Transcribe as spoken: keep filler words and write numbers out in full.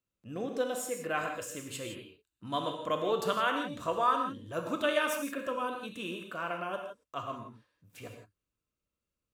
नूतनस्य ग्राहकस्य विषये मम प्रबोधनानि भवान् लघुतया स्वीकृतवान् इति कारणात् अहं व्यग्रः।